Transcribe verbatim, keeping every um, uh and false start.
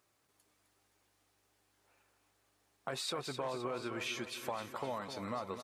I thought about whether we should find coins and medals